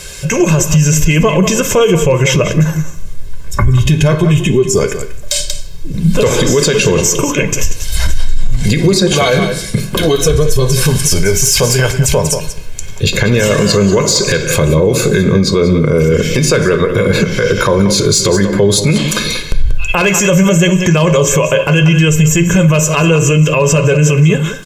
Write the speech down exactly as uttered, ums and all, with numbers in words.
Du hast dieses Thema und diese Folge vorgeschlagen. Aber nicht den Tag und nicht die Uhrzeit. Das Doch, die Uhrzeit schon. Das ist korrekt. Die Uhrzeit schon? Nein, die Uhrzeit war zwanzig fünfzehn, jetzt ist zwanzig achtundzwanzig. Ich kann ja unseren WhatsApp-Verlauf in unserem äh, Instagram-Account äh, Story posten. Alex sieht auf jeden Fall sehr gut gelaunt aus. Für alle, die, die das nicht sehen können, was alle sind, außer Dennis und mir.